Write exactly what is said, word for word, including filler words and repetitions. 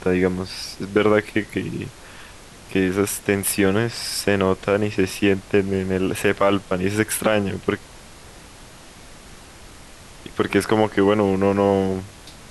digamos, es verdad que, que, que esas tensiones se notan y se sienten en el, se palpan y es extraño porque, porque es como que, bueno, uno no.